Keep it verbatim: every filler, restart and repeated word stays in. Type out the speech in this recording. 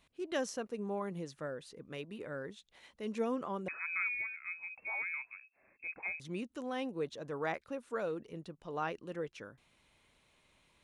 He does something more in his verse, it may be urged, than drone on the mute the language of the Ratcliffe Road into polite literature.